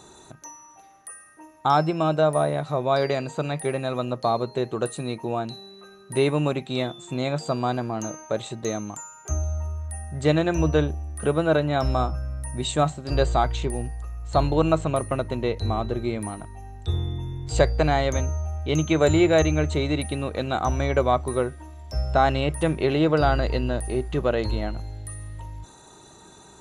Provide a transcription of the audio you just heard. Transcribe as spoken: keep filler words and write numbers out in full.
ആദിമാതാവായ ഹവ്വായുടെ അനുസരണക്കേടിനാൽ വന്ന പാപത്തെ തുടച്ചു നീക്കുവാൻ ദൈവമൊരുക്കിയ സ്നേഹസമ്മാനമാണ് പരിശുദ്ധയമ്മ. ജനനം മുതൽ കൃപ നിറഞ്ഞ അമ്മ വിശ്വാസത്തിൻ്റെ സാക്ഷ്യവും സമ്പൂർണ്ണ സമർപ്പണത്തിൻ്റെ മാതൃകയുമാണ്. ശക്തനായവൻ എനിക്ക് വലിയ കാര്യങ്ങൾ ചെയ്തിരിക്കുന്നു എന്ന അമ്മയുടെ വാക്കുകൾ താൻ ഏറ്റവും എളിയവളാണ് എന്ന് ഏറ്റുപറയുകയാണ്.